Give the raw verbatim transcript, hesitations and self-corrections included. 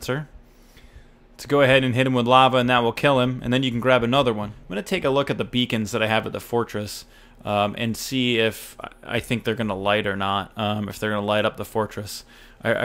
to go ahead and hit him with lava, and that will kill him, and then you can grab another one. I'm going to take a look at the beacons that I have at the fortress um, and see if I think they're going to light or not, um, if they're going to light up the fortress. I,